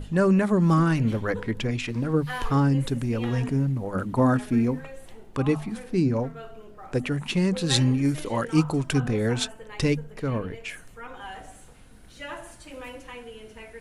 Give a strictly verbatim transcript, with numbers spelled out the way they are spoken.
No, never mind the reputation. Never pine to be a Lincoln or a Garfield. But if you feel that your chances in youth are equal to theirs, take courage.